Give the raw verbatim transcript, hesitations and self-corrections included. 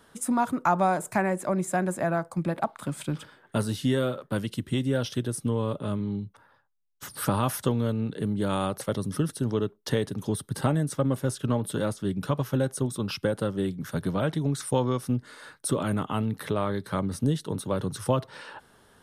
zu machen, aber es kann ja jetzt auch nicht sein, dass er da komplett abdriftet. Also hier bei Wikipedia steht es nur ähm, Verhaftungen im Jahr zweitausendfünfzehn wurde Tate in Großbritannien zweimal festgenommen, zuerst wegen Körperverletzungs- und später wegen Vergewaltigungsvorwürfen. Zu einer Anklage kam es nicht und so weiter und so fort.